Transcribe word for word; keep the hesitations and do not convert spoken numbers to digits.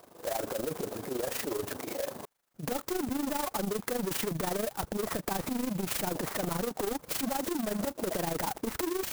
तैयार करने की प्रक्रिया शुरू हो चुकी है। डॉक्टर भीमराव अंबेडकर विश्वविद्यालय अपने सतासीवीं दीक्षांत समारोह को शिवाजी मंडप में कराएगा। इसके लिए